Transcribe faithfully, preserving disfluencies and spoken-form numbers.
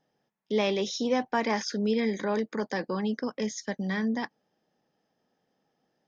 La elegida para asumir el rol protagónico es Fernanda Helene.